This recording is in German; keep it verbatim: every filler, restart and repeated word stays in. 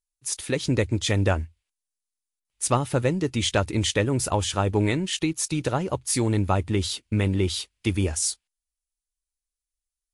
Jetzt flächendeckend gendern. Zwar verwendet die Stadt in Stellungsausschreibungen stets die drei Optionen weiblich, männlich, divers.